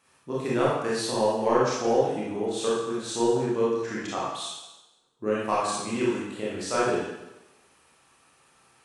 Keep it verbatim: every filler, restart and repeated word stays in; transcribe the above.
Looking up, they saw a large bald eagle circling slowly above the treetops. Running Fox immediately became excited.